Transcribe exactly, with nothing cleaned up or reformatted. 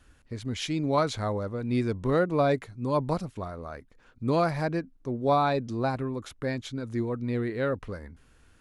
His machine was, however, neither bird-like nor butterfly-like, nor had it the wide lateral expansion of the ordinary airplane.